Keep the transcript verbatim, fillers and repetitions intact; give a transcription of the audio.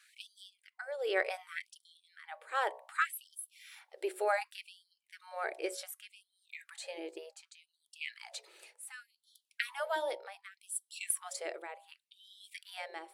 earlier in that you know, pro- process before giving the more, it's just giving the opportunity to do more damage. So I know while it might not be possible to eradicate all the E M F